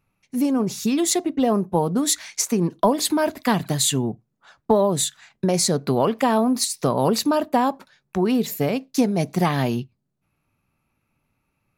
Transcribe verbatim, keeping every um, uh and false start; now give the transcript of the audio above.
δίνουν χίλιους επιπλέον πόντους στην AllSmart κάρτα σου. Πώς? Μέσω του All Count στο AllSmart App που ήρθε και μετράει.